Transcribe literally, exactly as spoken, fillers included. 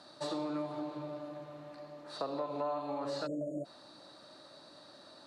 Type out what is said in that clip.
رسوله صلى الله وسلم